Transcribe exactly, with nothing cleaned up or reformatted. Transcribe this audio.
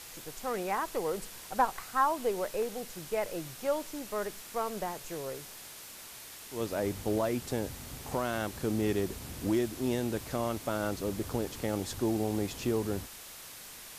His attorney afterwards about how they were able to get a guilty verdict from that jury. It was a blatant crime committed within the confines of the Clinch County School on these children.